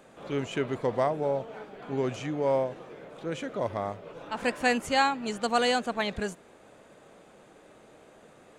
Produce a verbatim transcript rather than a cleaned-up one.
w którym się wychowało, urodziło, które się kocha. A frekwencja niezadowalająca, panie prezydencie?